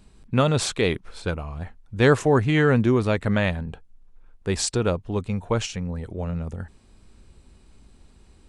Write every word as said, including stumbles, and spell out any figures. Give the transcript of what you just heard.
"None escape," said I. "Therefore hear and do as I command." They stood up, looking questioningly at one another.